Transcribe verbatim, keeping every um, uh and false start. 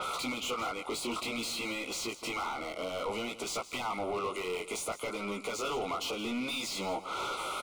ultimi giornate, in queste ultimissime settimane. Eh, ovviamente sappiamo quello che, che sta accadendo in casa Roma, c'è l'ennesimo